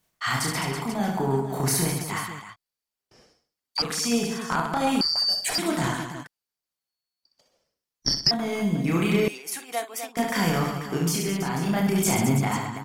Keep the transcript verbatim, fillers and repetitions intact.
아주 달콤하고 고소했다. 역시 아빠의 최고다. 나는 요리를 예술이라고 생각하여 음식을 많이 만들지 않는다.